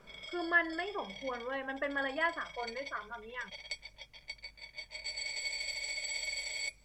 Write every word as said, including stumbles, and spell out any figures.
คือมันไม่สมควรเว้ยมันเป็นมารยาทสากลด้วยซ้ำแบบนี้